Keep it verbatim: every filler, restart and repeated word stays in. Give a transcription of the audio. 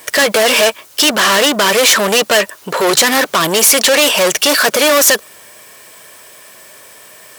का डर है कि भारी बारिश होने पर भोजन और पानी से जुड़े हेल्थ के खतरे हो सकते